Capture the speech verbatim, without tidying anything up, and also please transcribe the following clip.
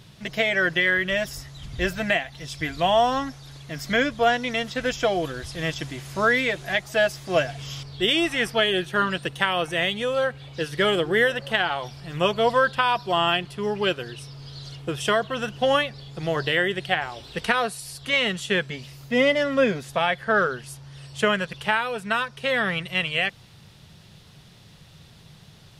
Indicator of dairiness is the neck. It should be long and smooth blending into the shoulders, and it should be free of excess flesh. The easiest way to determine if the cow is angular is to go to the rear of the cow and look over her top line to her withers. The sharper the point, the more dairy the cow. The cow's skin should be thin and loose like hers, showing that the cow is not carrying any excess.